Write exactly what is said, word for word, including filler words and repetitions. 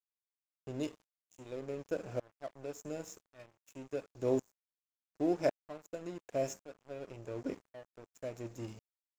In it, she lamented her helplessness and chided those who had constantly pestered her in the wake of the tragedy.